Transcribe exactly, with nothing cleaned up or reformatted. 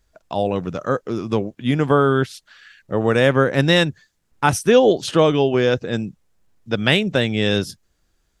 all over the earth, the universe or whatever. And then I still struggle with, and the main thing is